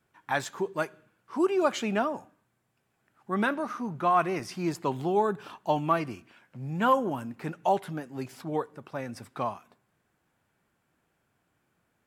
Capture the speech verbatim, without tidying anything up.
As cool, like, who do you actually know? Remember who God is. He is the Lord Almighty. No one can ultimately thwart the plans of God.